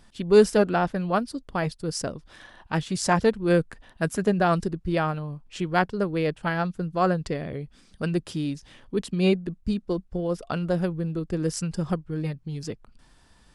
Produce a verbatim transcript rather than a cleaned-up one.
She burst out laughing once or twice to herself. As she sat at work and sitting down to the piano, she rattled away a triumphant voluntary on the keys, which made the people pause under her window to listen to her brilliant music.